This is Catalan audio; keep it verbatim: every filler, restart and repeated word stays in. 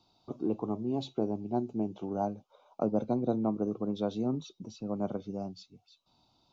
L'economia és predominantment rural, albergant gran nombre d'urbanitzacions de segones residències.